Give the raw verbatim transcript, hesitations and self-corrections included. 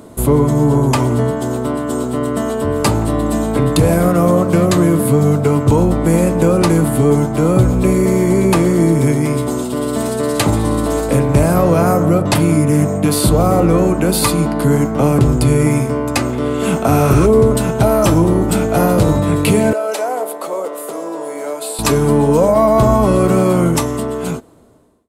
Down on the river, the boatman delivered the news, and now I repeat it to swallow the secret untamed. Oh, oh, oh, cannot have caught through your still water.